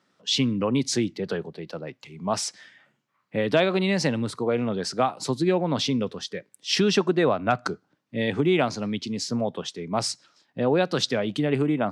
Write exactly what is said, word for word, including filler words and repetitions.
進路についてということをいただいています。えー、大学にねん生の息子がいるのですが、卒業後の進路として就職ではなく、えー、フリーランスの道に進もうとしています。えー、親としてはいきなりフリーランス